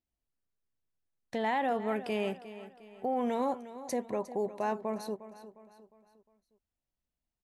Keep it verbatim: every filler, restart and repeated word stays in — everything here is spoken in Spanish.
Claro, porque uno se preocupa por su